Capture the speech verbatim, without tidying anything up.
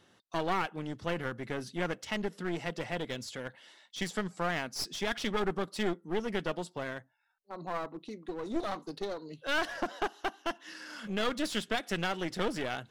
a lot when you played her because you have a ten to three head-to-head against her. She's from France. She actually wrote a book, too. Really good doubles player. I'm horrible. Keep going. You don't have to tell me. No disrespect to Natalie Tosian.